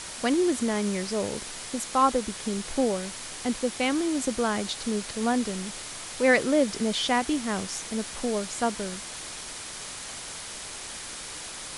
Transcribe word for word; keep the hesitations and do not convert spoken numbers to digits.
When he was nine years old, his father became poor, and the family was obliged to move to London, where it lived in a shabby house in a poor suburb.